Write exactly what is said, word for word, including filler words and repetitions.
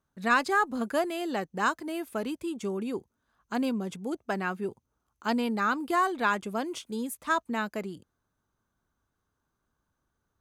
રાજા ભગને લદ્દાખને ફરીથી જોડ્યું અને મજબૂત બનાવ્યું અને નામગ્યાલ રાજવંશની સ્થાપના કરી.